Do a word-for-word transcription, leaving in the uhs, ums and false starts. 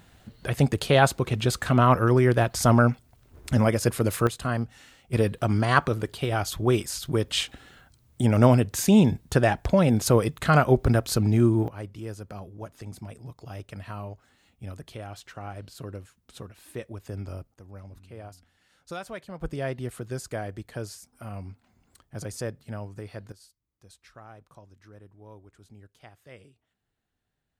I think the Chaos book had just come out earlier that summer. And like I said, for the first time, it had a map of the Chaos Wastes, which, you know, no one had seen to that point. So it kind of opened up some new ideas about what things might look like and how, you know, the Chaos tribes sort of sort of fit within the, the realm of Chaos. So that's why I came up with the idea for this guy, because, um, as I said, you know, they had this this tribe called the Dreaded Woe, which was near Cathay.